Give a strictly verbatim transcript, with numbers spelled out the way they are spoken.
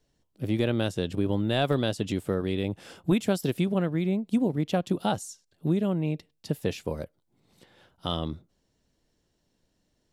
If you get a message, we will never message you for a reading. We trust that if you want a reading, you will reach out to us. We don't need to fish for it. Um,